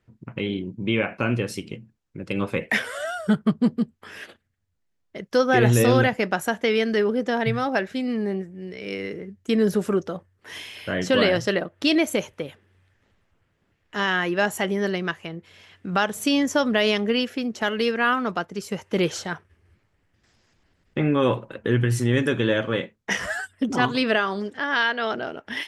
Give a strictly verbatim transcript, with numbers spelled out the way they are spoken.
Ahí vi bastante, así que me tengo fe. Todas ¿Quieres las leerla? horas que pasaste viendo dibujitos animados al fin eh, tienen su fruto. Tal Yo leo, cual. yo leo. ¿Quién es este? Ah, y va saliendo la imagen. Bart Simpson, Brian Griffin, Charlie Brown o Patricio Estrella. Tengo el presentimiento que le erré. No, Charlie Brown. Ah, no, no, no.